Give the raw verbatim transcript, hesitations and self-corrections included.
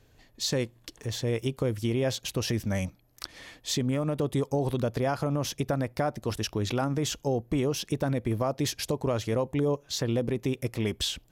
σε, σε οίκο ευγυρίας στο Σίδνεϊ. Σημειώνεται ότι ο ογδοντατριάχρονος ήταν κάτοικος της Κουισλάνδης, ο οποίος ήταν επιβάτης στο κρουαζιερόπλοιο Celebrity Eclipse.